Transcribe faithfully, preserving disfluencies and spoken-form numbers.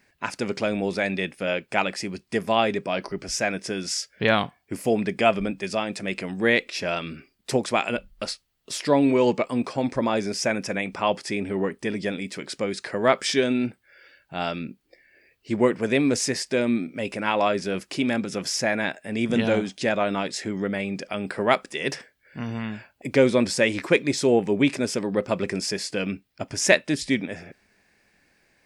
after the Clone Wars ended, the galaxy was divided by a group of senators yeah. who formed a government designed to make him rich. Um, talks about a, a strong-willed but uncompromising senator named Palpatine who worked diligently to expose corruption. Um, he worked within the system, making allies of key members of Senate and even yeah. those Jedi Knights who remained uncorrupted. Mm-hmm. It goes on to say he quickly saw the weakness of a Republican system, a perceptive student